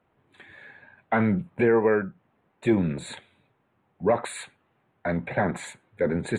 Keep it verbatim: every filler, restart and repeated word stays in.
And there were dunes, rocks and plants that insisted